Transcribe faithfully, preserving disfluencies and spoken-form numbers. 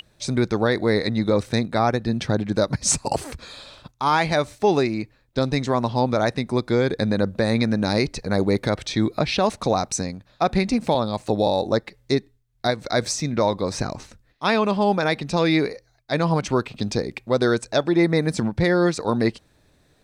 Some do it the right way, and you go, thank God I didn't try to do that myself. I have fully done things around the home that I think look good, and then a bang in the night, and I wake up to a shelf collapsing, a painting falling off the wall. Like it, I've I've seen it all go south. I own a home, and I can tell you, I know how much work it can take, whether it's everyday maintenance and repairs or making